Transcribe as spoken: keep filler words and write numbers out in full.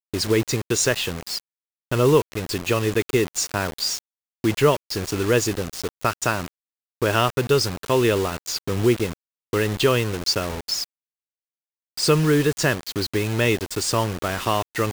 is waiting for sessions, and a look into Johnny the Kid's house, we dropped into the residence of Fat Ann, where half a dozen collier lads from Wigan were enjoying themselves. Some rude attempt was being made at a song by a half-drunk